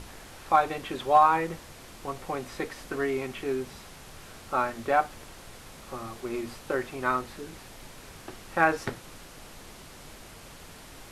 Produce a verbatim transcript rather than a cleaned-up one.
five inches wide, one point six three inches uh, in depth, uh, weighs thirteen ounces. Has